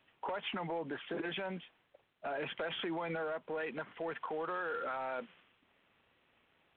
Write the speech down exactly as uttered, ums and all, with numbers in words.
questionable decisions, uh, especially when they're up late in the fourth quarter. Uh,